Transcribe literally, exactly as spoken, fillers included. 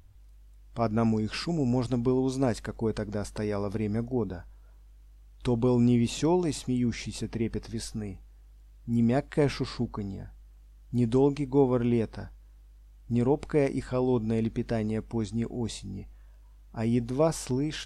По одному их шуму можно было узнать, какое тогда стояло время года. То был не веселый, смеющийся трепет весны, не мягкое шушуканье, не долгий говор лета, не робкое и холодное лепетание поздней осени, а едва слышно